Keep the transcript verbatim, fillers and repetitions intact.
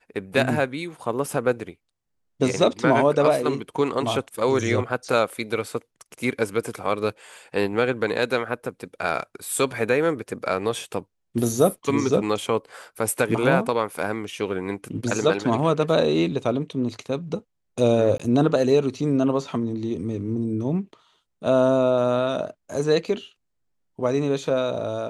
ابدأها بيه وخلصها بدري. يعني بالظبط، ما هو دماغك ده بقى اصلا ايه. بتكون ما انشط في اول يوم، بالظبط. حتى في دراسات كتير اثبتت الحوار ده. ان دماغ البني ادم حتى بتبقى الصبح دايما بتبقى نشطة في بالظبط. قمة بالظبط. النشاط. ما فاستغلها هو طبعا في اهم الشغل، ان انت تتعلم بالظبط، ما الماني هو ده بقى بشكل. ايه اللي اتعلمته من الكتاب ده. مم. آه ان انا بقى ليا روتين، ان انا بصحى من اللي من من النوم، آه اذاكر، وبعدين يا باشا